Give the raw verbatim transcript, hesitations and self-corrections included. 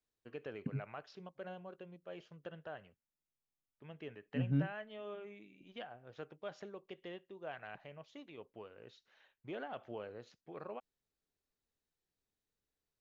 ¿Qué te digo? La máxima pena de muerte en mi país son treinta años. ¿Tú me entiendes? Ujú. Treinta años y, y ya. O sea, tú puedes hacer lo que te dé tu gana. Genocidio puedes. Violar puedes. pu- Robar